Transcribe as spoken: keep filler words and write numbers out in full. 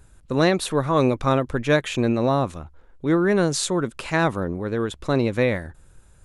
The lamps were hung upon a projection in the lava. We were in a sort of cavern where there was plenty of air.